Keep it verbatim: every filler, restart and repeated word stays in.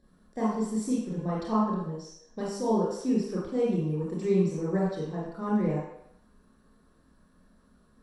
That is the secret of my talkativeness, my sole excuse for plaguing you with the dreams of a wretched hypochondriac.